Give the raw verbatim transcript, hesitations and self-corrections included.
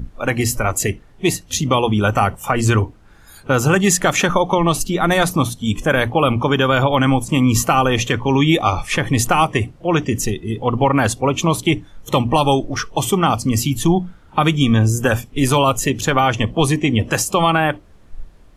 registraci, viz příbalový leták Pfizeru. Z hlediska všech okolností a nejasností, které kolem covidového onemocnění stále ještě kolují a všechny státy, politici i odborné společnosti v tom plavou už osmnáct měsíců a vidím zde v izolaci převážně pozitivně testované,